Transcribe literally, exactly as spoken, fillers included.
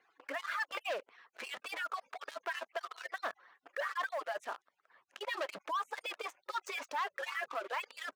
ग्राहकले फिर्ती रकम पुनः प्राप्त गर्न गाह्रो हुँदछ किनभने पसलले त्यस्तो चेष्टा ग्राहकहरूलाई